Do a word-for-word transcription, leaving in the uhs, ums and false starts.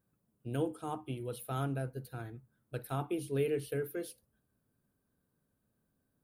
No copy was found at the time, but copies later surfaced.